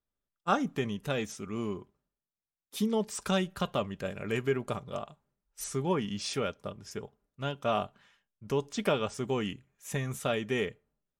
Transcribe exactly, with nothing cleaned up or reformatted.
相手に対する気の使い方みたいなレベル感がすごい一緒やったんですよ。なんか、どっちかがすごい繊細で、